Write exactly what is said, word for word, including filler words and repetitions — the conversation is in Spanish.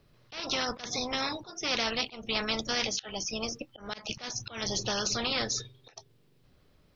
Ello ocasionó un considerable enfriamiento de las relaciones diplomáticas con los Estados Unidos.